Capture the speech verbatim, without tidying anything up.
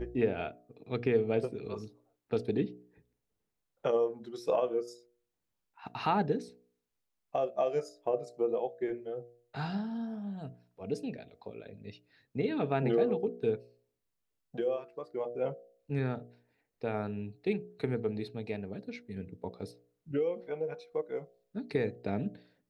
Ja, okay, weißt du, was, was bin ich? Ähm, du bist Ares. Ha- Hades? A- Ares, Hades würde auch gehen, ne? Ah, boah, das ist ein geiler Call eigentlich. Nee, aber war eine geile Ja, Runde. ja, hat Spaß gemacht, ja. Ja, dann Ding, können wir beim nächsten Mal gerne weiterspielen, wenn du Bock hast. Ja, gerne, hätte ich Bock, ja. Okay, dann.